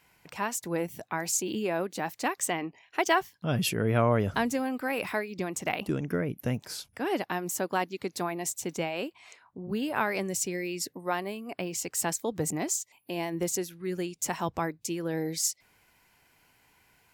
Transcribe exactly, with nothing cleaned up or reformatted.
Podcast with our C E O, Jeff Jackson. Hi, Jeff. Hi, Sherry. How are you? I'm doing great. How are you doing today? Doing great. Thanks. Good. I'm so glad you could join us today. We are in the series Running a Successful Business, and this is really to help our dealers